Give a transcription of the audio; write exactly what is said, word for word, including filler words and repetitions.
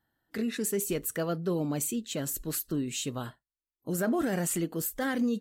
крыши соседского дома, сейчас пустующего. У забора росли кустарники,